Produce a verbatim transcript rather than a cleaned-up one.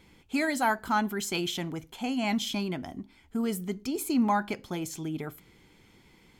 Here is our conversation with Kay Ann Schoeneman, who is the D C Marketplace leader.